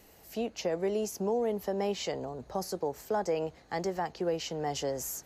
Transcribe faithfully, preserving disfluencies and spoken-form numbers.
Future release more information on possible flooding and evacuation measures.